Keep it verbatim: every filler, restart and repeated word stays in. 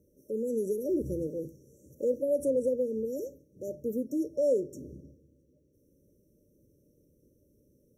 তোমরা নিজেরা লিখে নেবে। এরপরে চলে যাবো আমরা অ্যাক্টিভিটি এইট।